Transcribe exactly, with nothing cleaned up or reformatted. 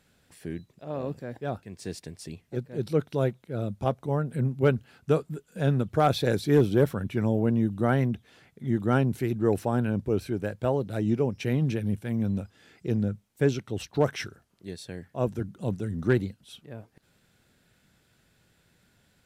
food. Oh, okay. Uh, yeah. Consistency. It, okay. it looked like uh, popcorn, and when the and the process is different. You know, when you grind you grind feed real fine and put it through that pellet die, you don't change anything in the in the physical structure. Yes, sir. Of the of the ingredients. Yeah.